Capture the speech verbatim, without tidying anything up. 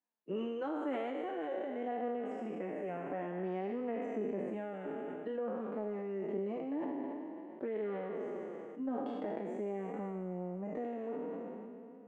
No sé, eso debe tener alguna explicación. Para mí hay una explicación lógica debe de tener, pero no quita que sea como meterle